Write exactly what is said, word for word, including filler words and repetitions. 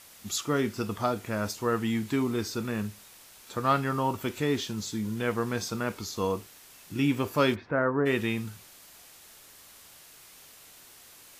subscribe to the podcast wherever you do listen in. Turn on your notifications so you never miss an episode. Leave a five star rating.